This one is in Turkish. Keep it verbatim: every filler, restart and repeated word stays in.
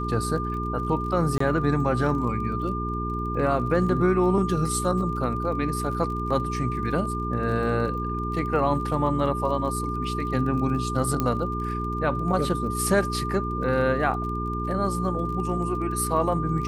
açıkçası. Ya toptan ziyade benim bacağımla oynuyordu. Ya ben de böyle olunca hırslandım kanka. Beni sakatladı çünkü biraz. Ee, tekrar antrenmanlara falan asıldım. İşte kendimi bunun için hazırladım. Ya bu maça sert çıkıp e, ya en azından omuz omuza böyle sağlam bir mücadele